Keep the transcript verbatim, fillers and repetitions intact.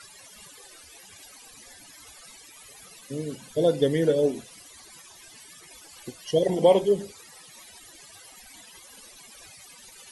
مم. بلد جميلة أوي. شرم برضو.